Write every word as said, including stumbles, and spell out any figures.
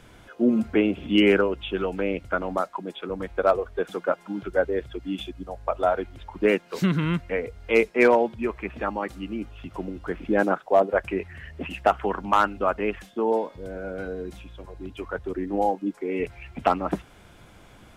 un pensiero ce lo mettano, ma come ce lo metterà lo stesso Gattuso che adesso dice di non parlare di scudetto. Mm-hmm. è, è, è ovvio che siamo agli inizi, comunque sia una squadra che si sta formando adesso, eh, ci sono dei giocatori nuovi che stanno